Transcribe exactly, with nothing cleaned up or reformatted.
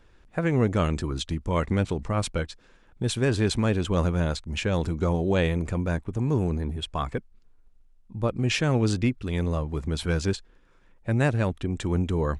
Having regard to his departmental prospects, Miss Vezius might as well have asked Michel to go away and come back with the moon in his pocket. But Michel was deeply in love with Miss Vezius, and that helped him to endure.